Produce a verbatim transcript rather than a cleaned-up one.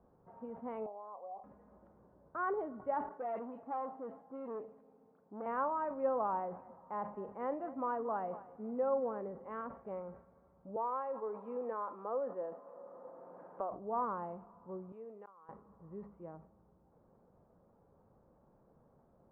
he's hanging out with. On his deathbed, he tells his students, "Now I realize at the end of my life, no one is asking, 'Why were you not Moses?' but 'Why were you not Zusya?'"